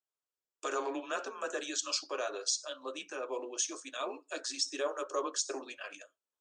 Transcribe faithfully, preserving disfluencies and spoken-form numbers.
Per a l'alumnat amb matèries no superades en la dita avaluació final existirà una prova extraordinària.